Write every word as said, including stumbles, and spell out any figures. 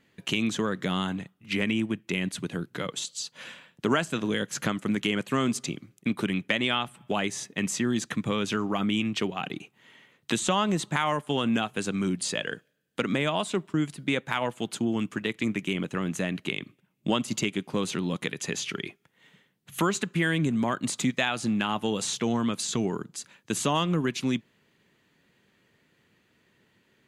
The kings who are gone, Jenny would dance with her ghosts. The rest of the lyrics come from the Game of Thrones team, including Benioff, Weiss, and series composer Ramin Djawadi. The song is powerful enough as a mood setter, but it may also prove to be a powerful tool in predicting the Game of Thrones endgame, once you take a closer look at its history. First appearing in Martin's two thousand novel A Storm of Swords, the song originally